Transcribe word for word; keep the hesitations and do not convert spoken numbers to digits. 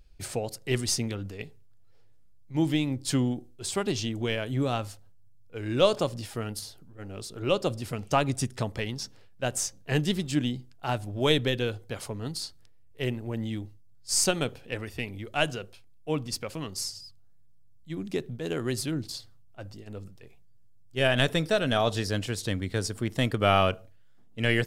effort every single day, moving to a strategy where you have a lot of different runners, a lot of different targeted campaigns that individually have way better performance. And when you sum up everything, you add up all this performance, you would get better results at the end of the day. Yeah, and I think that analogy is interesting because if we think about, you know, you're